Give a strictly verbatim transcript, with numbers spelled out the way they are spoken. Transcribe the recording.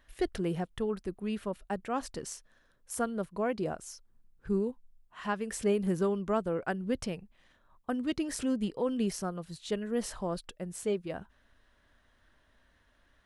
fitly have told the grief of Adrastus, son of Gordias, who, having slain his own brother unwitting, unwitting slew the only son of his generous host and saviour.